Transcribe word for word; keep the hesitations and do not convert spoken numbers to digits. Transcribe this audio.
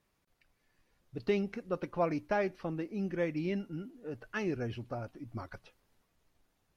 Betink dat de kwaliteit fan de yngrediënten it einresultaat útmakket.